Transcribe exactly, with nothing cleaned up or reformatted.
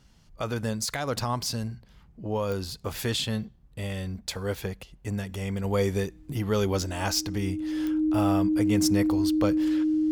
other than Skylar Thompson was efficient and terrific in that game in a way that he really wasn't asked to be um, against Nicholls. But